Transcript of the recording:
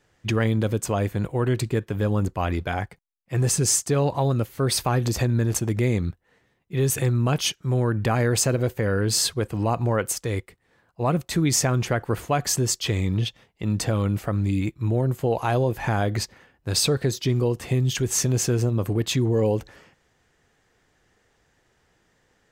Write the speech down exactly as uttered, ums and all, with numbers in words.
drained of its life in order to get the villain's body back. And this is still all in the first five to ten minutes of the game. It is a much more dire set of affairs with a lot more at stake. A lot of Tui's soundtrack reflects this change in tone from the mournful Isle of Hags, the circus jingle tinged with cynicism of Witchy World,